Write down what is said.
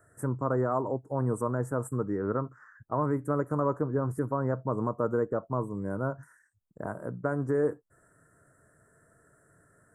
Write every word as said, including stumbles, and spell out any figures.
Şimdi parayı al on yıl sonra yaşarsın da diyebilirim. Ama büyük ihtimalle kana bakamayacağım için falan yapmazdım. Hatta direkt yapmazdım yani. Yani bence